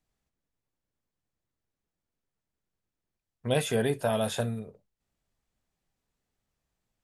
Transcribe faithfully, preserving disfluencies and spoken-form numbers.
ماشي، يا ريت علشان